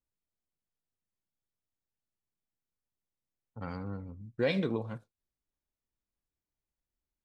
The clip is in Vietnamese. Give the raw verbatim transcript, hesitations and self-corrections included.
À, ráng được luôn hả?